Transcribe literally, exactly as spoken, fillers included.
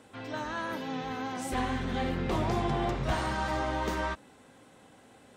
Ça ne répond pas.